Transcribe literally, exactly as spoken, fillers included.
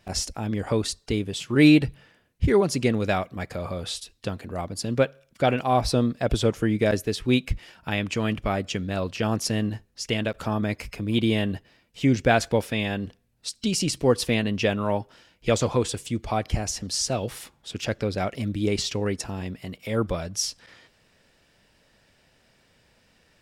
I'm your host, Davis Reed, here once again without my co-host, Duncan Robinson, but I've got an awesome episode for you guys this week. I am joined by Jamel Johnson, stand-up comic, comedian, huge basketball fan, D C sports fan in general. He also hosts a few podcasts himself, so check those out, N B A Storytime and Airbuds.